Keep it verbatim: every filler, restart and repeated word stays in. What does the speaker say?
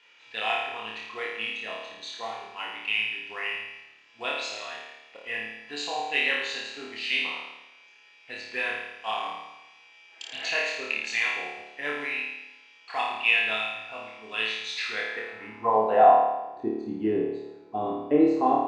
that I've gone into great detail to describe in my Regain Your Brain website. And this whole thing, ever since Fukushima, has been um, a textbook example of every propaganda and public relations trick that can be rolled out to, to use. Um, Ace Hoffman